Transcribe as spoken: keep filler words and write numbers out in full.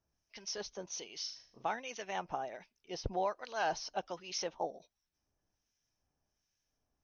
Consistencies. Varney the Vampire is more or less a cohesive whole.